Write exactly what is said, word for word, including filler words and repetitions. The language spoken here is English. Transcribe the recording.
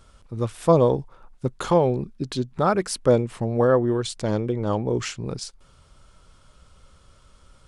The funnel, the cone, it did not expand from where we were standing now motionless.